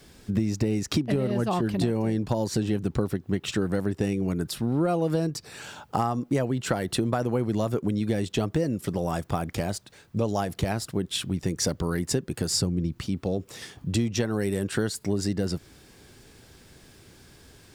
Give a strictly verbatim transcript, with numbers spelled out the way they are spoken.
these days. Keep doing what you're connected. doing. Paul says you have the perfect mixture of everything when it's relevant. Um, yeah, we try to. And by the way, we love it when you guys jump in for the live podcast, the live cast, which we think separates it because so many people do generate interest. Lizzie does a